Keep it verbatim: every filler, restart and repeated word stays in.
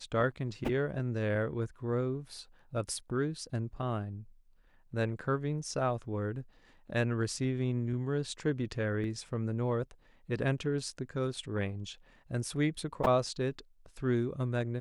darkened here and there with groves of spruce and pine, then curving southward and receiving numerous tributaries from the north, it enters the coast range and sweeps across it through a magnificent